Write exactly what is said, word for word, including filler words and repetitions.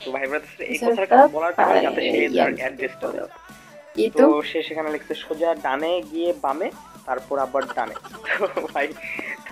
তো ভাই ব্রাদার্স এই কথাটা বলার পরে যাতে সে তার অ্যাড্রেসটা দাও তো সে সেখানে লিখছে সোজা ডানে গিয়ে বামে তারপর আবার ডানে তো ভাই